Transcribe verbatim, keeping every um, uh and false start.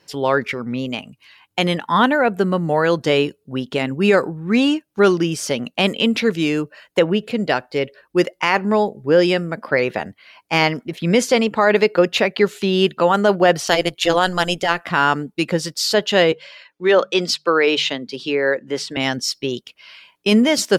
larger meaning. And in honor of the Memorial Day weekend, we are re-releasing an interview that we conducted with Admiral William McRaven. And if you missed any part of it, go check your feed, go on the website at jill on money dot com, because it's such a real inspiration to hear this man speak. In this, the